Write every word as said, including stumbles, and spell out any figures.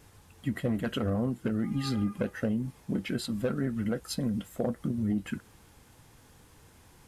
You can get around very easily by train, which is a very relaxing and affordable way too.